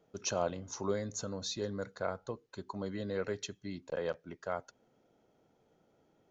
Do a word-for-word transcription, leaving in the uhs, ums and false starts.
sociali influenzano sia il mercato che come viene recepita e applicata